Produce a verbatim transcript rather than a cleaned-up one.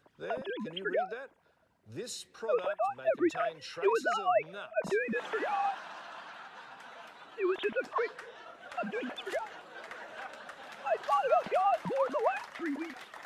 There, can you read that? This product may contain traces of nut.